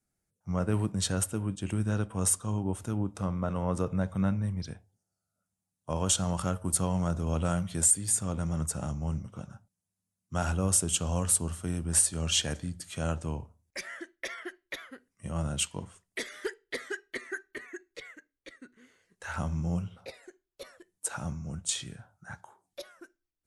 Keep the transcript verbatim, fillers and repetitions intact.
اومده بود نشسته بود جلوی در پاسگاه و گفته بود تا منو آزاد نکنن نمیره. آقاشم آخر کوتاه اومد و حالا هم که سی سال منو تحمل میکنه. مهلاس چهار سرفه بسیار شدید کرد و میانش گفت تحمل تحمل چیه؟ نگو.